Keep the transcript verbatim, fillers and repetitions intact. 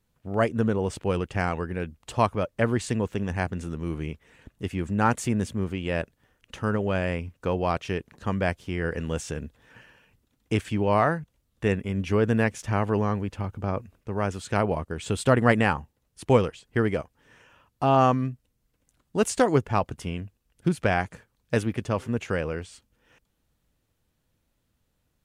right in the middle of Spoiler Town. We're going to talk about every single thing that happens in the movie. If you have not seen this movie yet, turn away, go watch it, come back here and listen. If you are, then enjoy the next however long we talk about The Rise of Skywalker. So starting right now, spoilers, here we go. Um, let's start with Palpatine, who's back, as we could tell from the trailers.